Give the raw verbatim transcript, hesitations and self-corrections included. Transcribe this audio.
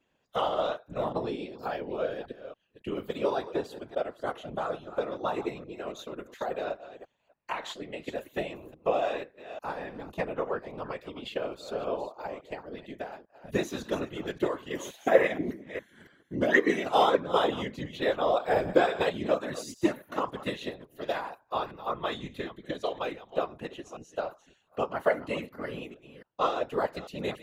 Uh, normally I would do a video like this with better production value, better lighting, you know, sort of try to actually make it a thing, but I'm in Canada working on my T V show, so I can't really do that. This is going to be the dorkiest thing maybe on my YouTube channel, and that, that you know, there's stiff competition for that on, on my YouTube because all my dumb pitches and stuff. But my friend Dave Green uh, directed Teenage